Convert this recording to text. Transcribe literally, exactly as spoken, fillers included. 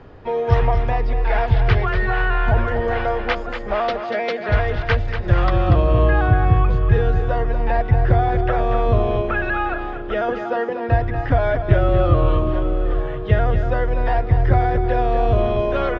With my magic got straight. Homie run up with some small change, I ain't stressing, no. I'm still serving at the car door. Yeah, I'm serving at the car door. Yeah, I'm serving at the car door.